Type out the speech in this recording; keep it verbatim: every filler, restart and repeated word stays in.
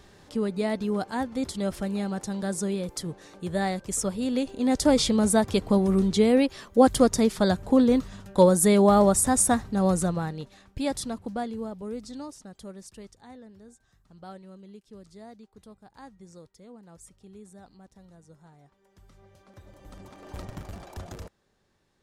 Kiwajadi wa ardhi tunayofanyia matangazo yetu. Idhaa ya Kiswahili inatoa heshima zake kwa Urunjeri, watu wa taifa la Kulin, kwa wazee wao wa sasa na wa zamani. Pia tunakubali wa Aboriginals na Torres Strait Islanders ambao ni wamiliki wa jadi kutoka ardhi zote wanaosikiliza matangazo haya.